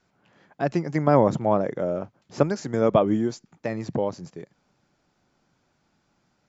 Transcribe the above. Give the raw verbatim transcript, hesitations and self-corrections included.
I think I think mine was more like uh something similar but we use tennis balls instead